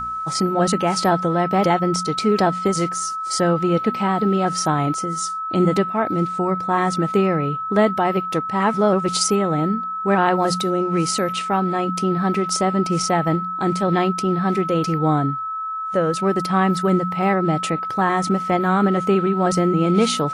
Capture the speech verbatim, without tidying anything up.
Wilson was a guest of the Lebedev Institute of Physics, Soviet Academy of Sciences, in the Department for Plasma Theory, led by Viktor Pavlovich Selin, where I was doing research from nineteen seventy-seven until nineteen eighty-one. Those were the times when the parametric plasma phenomena theory was in the initial